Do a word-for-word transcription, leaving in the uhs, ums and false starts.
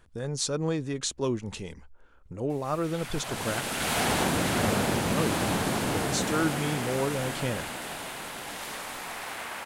Then suddenly the explosion came, no louder than a pistol crack. Oh, it stirred me more than I can.